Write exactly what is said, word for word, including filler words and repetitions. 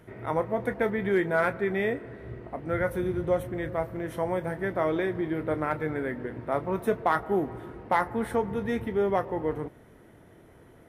আমার প্রত্যেকটা ভিডিওই না টেনে, আপনার কাছে যদি দশ মিনিট পাঁচ মিনিট সময় থাকে তাহলে ভিডিওটা না টেনে দেখবেন। তারপর হচ্ছে পাকু। পাকু শব্দ দিয়ে কিভাবে বাক্য গঠন